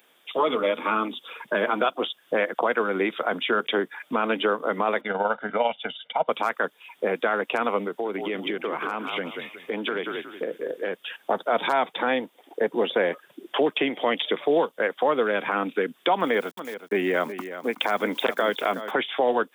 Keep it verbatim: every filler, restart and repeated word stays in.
or the red hands, uh, and that was uh, quite a relief, I'm sure, to manager uh, Malik O'Rourke, who lost his top attacker, uh, Derek Canavan, before the game due to a hamstring injury. Uh, uh, at, at half-time, it was uh, fourteen points to four uh, for the red hands. They dominated the, um, the, um, the Cavan kick-out and pushed forward